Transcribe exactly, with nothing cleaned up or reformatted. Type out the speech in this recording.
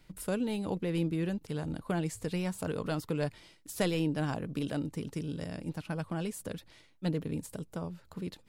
uppföljning och blev inbjuden till en journalistresa där de skulle sälja in den här bilden till, till internationella journalister. Men det blev inställt av covid.